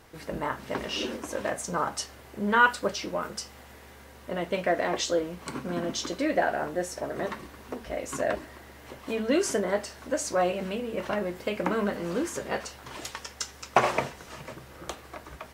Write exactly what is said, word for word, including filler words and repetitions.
the matte finish. So that's not, not what you want. And I think I've actually managed to do that on this ornament. Okay, so you loosen it this way, and maybe if I would take a moment and loosen it.